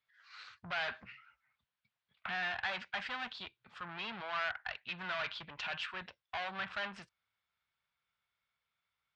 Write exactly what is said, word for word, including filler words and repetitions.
But uh, I I feel like he, for me more, even though I keep in touch with all of my friends, it's